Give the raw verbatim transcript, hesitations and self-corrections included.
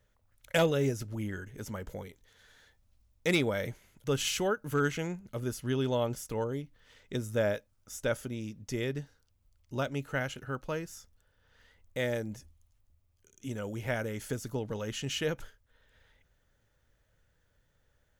L A is weird, is my point. Anyway, the short version of this really long story is that Stephanie did let me crash at her place. And, you know, we had a physical relationship.